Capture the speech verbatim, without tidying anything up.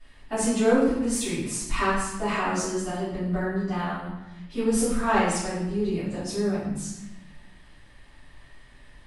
As he drove through the streets, past the houses that had been burned down, he was surprised by the beauty of those ruins.